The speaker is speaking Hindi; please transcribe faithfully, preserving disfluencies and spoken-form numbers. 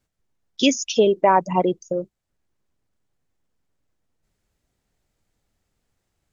किस खेल पे आधारित है?